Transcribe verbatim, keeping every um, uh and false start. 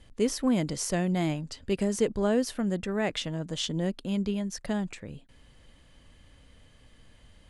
This wind is so named because it blows from the direction of the Chinook Indians' country.